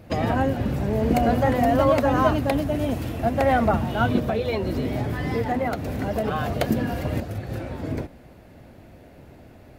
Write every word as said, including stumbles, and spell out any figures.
தனியாம்பா நாளைக்கு பையில இருந்துச்சு தனியா